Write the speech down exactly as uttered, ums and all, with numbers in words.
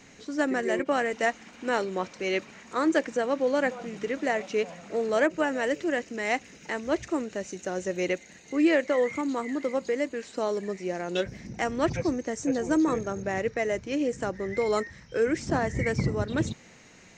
olumsuz əməlləri barədə məlumat verib. Ancaq cavab olaraq bildiriblər ki, onlara bu əməli törətməyə Əmlak Komitəsi icazə verib. Bu yerdə Orxan Mahmudova belə bir sualımız yaranır. Əmlak Komitəsi nə zamandan bəri bələdiyyə hesabında olan örüş sahəsi və suvarma